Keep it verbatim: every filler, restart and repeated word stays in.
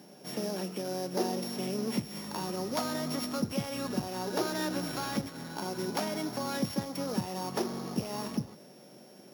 Feel like you're about to sink. I don't wanna just forget you, but I wanna be fine. I'll be waiting for a sign to light up.